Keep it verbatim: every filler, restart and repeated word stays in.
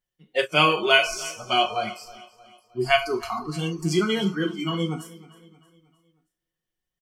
It felt less about like we have to accomplish anything because you don't even really, you don't even